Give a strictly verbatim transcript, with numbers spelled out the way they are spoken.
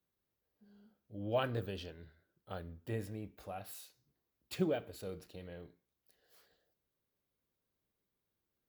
WandaVision on Disney Plus. Two episodes came out.